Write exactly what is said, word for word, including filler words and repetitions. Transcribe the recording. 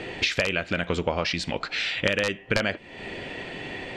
és fejletlenek azok a hasizmok. Erre egy remek